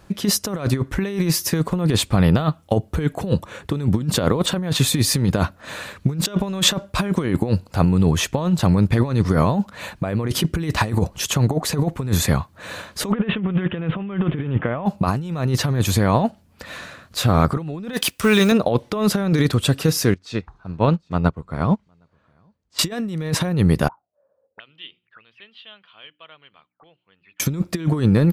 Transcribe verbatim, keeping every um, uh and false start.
키스터 라디오 플레이리스트 코너 게시판이나 어플 콩 또는 문자로 참여하실 수 있습니다. 문자 번호 샵 팔구일공, 단문 오십 원, 장문 백 원이고요. 말머리 키플리 달고 추천곡 세 곡 보내주세요. 소개되신 분들께는 선물도 드리니까요. 많이 많이 참여해주세요. 자, 그럼 오늘의 키플리는 어떤 사연들이 도착했을지 한번 만나볼까요? 지안님의 사연입니다. 남디, 저는 센치한 가을바람을 맞고 왠지 주눅 들고 있는